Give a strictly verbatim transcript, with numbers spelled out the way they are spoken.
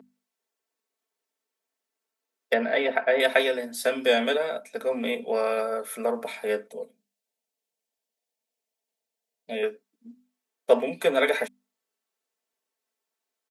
كان أي ح- أي حاجة الإنسان بيعملها تلاقيهم إيه وفي الأربع حاجات دول. أيوة. طب ممكن أراجع